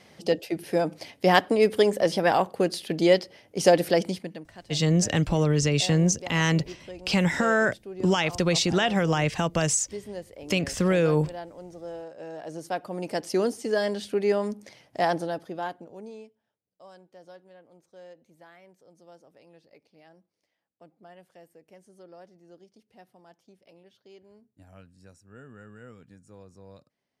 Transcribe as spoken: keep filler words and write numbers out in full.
Visions and polarizations, and can her life, the way she led her life, help us think through? Und meine Fresse, kennst du so Leute, die so richtig performativ Englisch reden? Ja, das so, so